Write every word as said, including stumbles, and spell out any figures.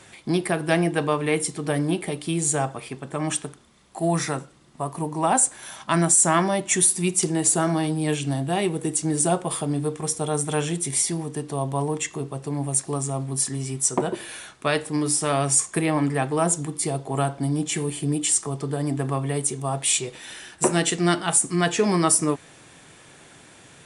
Никогда не добавляйте туда никакие запахи, потому что кожа вокруг глаз, она самая чувствительная, самая нежная, да, и вот этими запахами вы просто раздражите всю вот эту оболочку, и потом у вас глаза будут слезиться, да, поэтому с, с кремом для глаз будьте аккуратны, ничего химического туда не добавляйте вообще. Значит, на, на чем у нас новый?